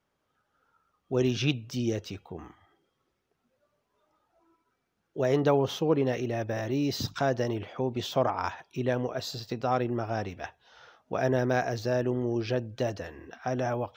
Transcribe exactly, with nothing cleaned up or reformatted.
ولجديتكم. وعند وصولنا إلى باريس قادني الحو بسرعة إلى مؤسسة دار المغاربة، وأنا ما أزال مجددا على وقت